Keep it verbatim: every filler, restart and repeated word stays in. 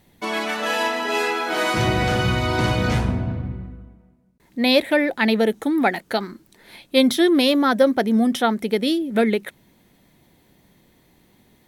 நேயர்கள் அனைவருக்கும் வணக்கம். இன்று மே மாதம் பதிமூன்றாம் திகதி வெள்ளி.